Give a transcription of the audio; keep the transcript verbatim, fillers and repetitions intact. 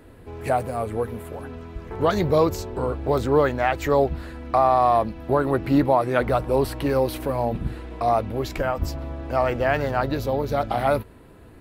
captain I was working for. Running boats were, was really natural. Um, working with people, I think I got those skills from uh, Boy Scouts and all like that, and I just always had, I had a